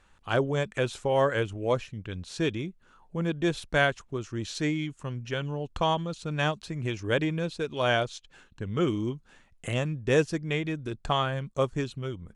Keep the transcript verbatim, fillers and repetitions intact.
I went as far as Washington City, when a dispatch was received from General Thomas announcing his readiness at last to move, and designated the time of his movement.